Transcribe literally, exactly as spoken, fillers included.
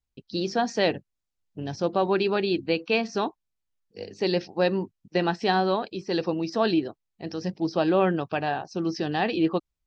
quiso hacer una sopa boriborí de queso, eh, se le fue m- demasiado y se le fue muy sólido. Entonces puso al horno para solucionar y dijo